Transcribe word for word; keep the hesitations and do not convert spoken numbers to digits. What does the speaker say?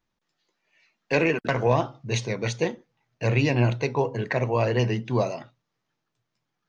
Herri Elkargoa, besteak beste, herrien arteko elkargoa ere deitua da.